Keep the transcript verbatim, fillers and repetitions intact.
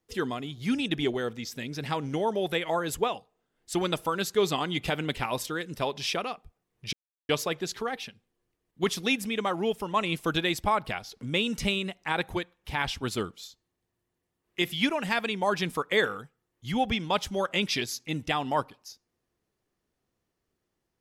your money, you need to be aware of these things and how normal they are as well. So when the furnace goes on, you Kevin McAllister it and tell it to shut up. Just like this correction. Which leads me to my rule for money for today's podcast. Maintain adequate cash reserves. If you don't have any margin for error, you will be much more anxious in down markets.